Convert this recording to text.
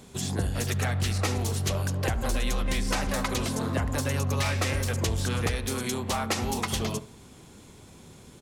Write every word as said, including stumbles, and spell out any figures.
Это как искусство. Так надоело писать, как грустно. Так надоел голове этот мусор. Следую по курсу.